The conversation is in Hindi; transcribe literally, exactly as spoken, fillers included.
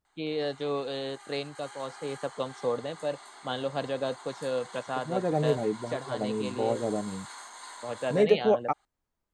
कि जो अ, ट्रेन का कॉस्ट है ये सब कम छोड़ दें, पर मान लो हर जगह कुछ प्रसाद इतना और जगह नहीं अ, भाई, बहुत ज़्यादा चढ़ाने नहीं, के लिए बहुत ज़्यादा नहीं। बहुत ज़्यादा नहीं नहीं, देखो मतलब अ